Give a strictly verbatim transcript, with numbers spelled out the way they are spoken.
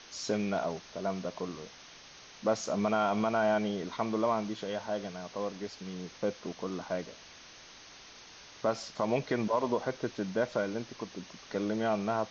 السمنه او الكلام ده كله يعني. بس اما انا اما انا يعني الحمد لله ما عنديش اي حاجه، انا يعتبر جسمي فت وكل حاجه. بس فممكن برضو حته الدافع اللي انت كنت بتتكلمي عنها